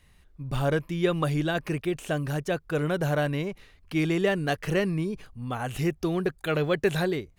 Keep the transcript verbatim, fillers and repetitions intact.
भारतीय महिला क्रिकेट संघाच्या कर्णधाराने केलेल्या नखऱ्यांनी माझे तोंड कडवट झाले.